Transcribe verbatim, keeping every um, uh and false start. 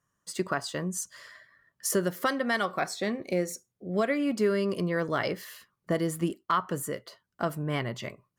two questions. So the fundamental question is, what are you doing in your life that is the opposite of managing?